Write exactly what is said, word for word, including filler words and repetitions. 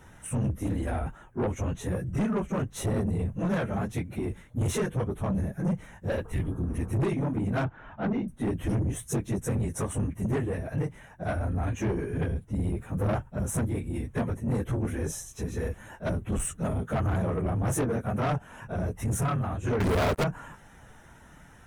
송딜이야 로촌체 딜로촌체니 오늘 라직기 예셰토부터네 아니 대부분 근데 용비나 아니 제 주류스적지 정이 적송 딘들래 아니 나주 디 간다 상계기 때문에 도구레스 제제 두스 가나요라 마세베 간다 팅산 나주리아다